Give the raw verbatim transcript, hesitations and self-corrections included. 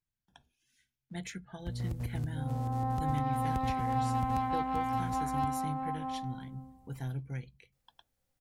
Metropolitan Camel, the manufacturers, built both classes on the same production line, without a break.